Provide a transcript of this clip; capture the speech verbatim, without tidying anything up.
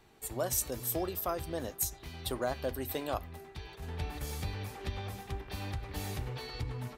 less than forty-five minutes to wrap everything up.